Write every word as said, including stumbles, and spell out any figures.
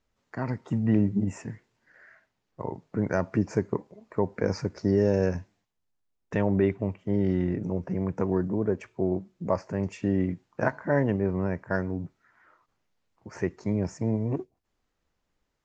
Cara, que delícia. O- A pizza que eu, que eu peço aqui é. Tem um bacon que não tem muita gordura, tipo, bastante. É a carne mesmo, né? Carnudo, o sequinho assim.